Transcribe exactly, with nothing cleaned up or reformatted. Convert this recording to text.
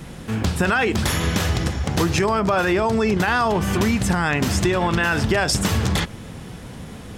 Tonight, we're joined by the only now three-time Steele and Naz guest,